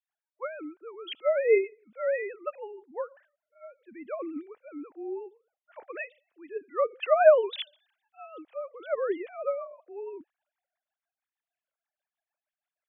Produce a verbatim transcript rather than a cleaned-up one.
Well, there was very, very little work uh, to be done within the whole company. We did drug trials, and uh, whenever you had a whole